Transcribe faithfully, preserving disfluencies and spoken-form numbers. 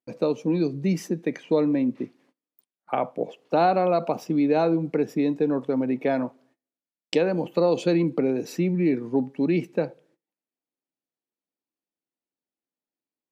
Estados Unidos dice textualmente: apostar a la pasividad de un presidente norteamericano que ha demostrado ser impredecible y rupturista